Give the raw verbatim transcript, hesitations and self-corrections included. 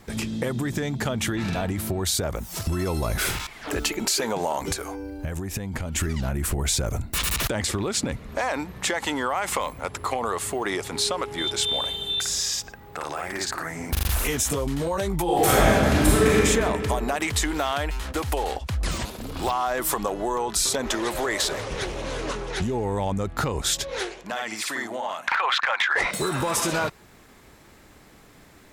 Everything Country ninety-four seven. Real life that you can sing along to. Everything Country ninety-four seven. Thanks for listening and checking your iPhone at the corner of fortieth and Summit View this morning. Psst, the light is green. It's the Morning Bullpen. Michelle on ninety-two point nine The Bull. Live from the world's center of racing. You're on the coast. ninety-three point one Coast Country. We're busting out.